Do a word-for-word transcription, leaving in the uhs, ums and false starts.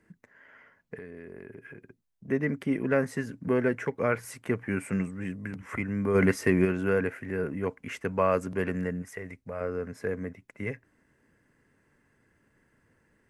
Ee, Dedim ki ulan siz böyle çok artistik yapıyorsunuz. Biz, biz bu filmi böyle seviyoruz. Böyle film yok işte bazı bölümlerini sevdik bazılarını sevmedik diye.